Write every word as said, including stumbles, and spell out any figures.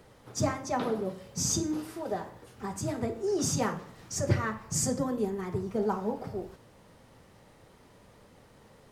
将教会有心腹的啊这样的意向，是他十多年来的一个劳苦。